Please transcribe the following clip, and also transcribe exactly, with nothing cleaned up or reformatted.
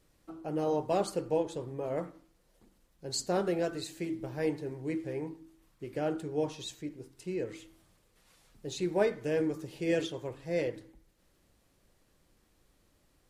an alabaster box of myrrh, and standing at his feet behind him, weeping, began to wash his feet with tears. And she wiped them with the hairs of her head.